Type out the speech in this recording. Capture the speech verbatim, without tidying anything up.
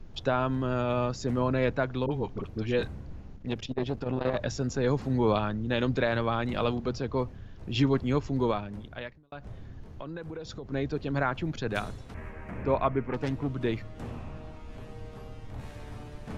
ptám uh, Simeone je tak dlouho, protože mně přijde, že tohle je esence jeho fungování, nejenom trénování, ale vůbec jako životního fungování. A jakmile on nebude schopný to těm hráčům předat, to, aby pro ten klub dej